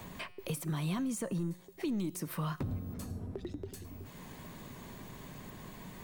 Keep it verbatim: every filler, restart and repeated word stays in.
ist Miami so in wie nie zuvor.